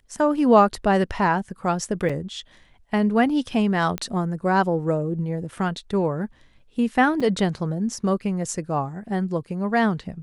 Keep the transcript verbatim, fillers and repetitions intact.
So he walked by the path across the bridge, and when he came out on the gravel road near the front door, he found a gentleman smoking a cigar and looking around him.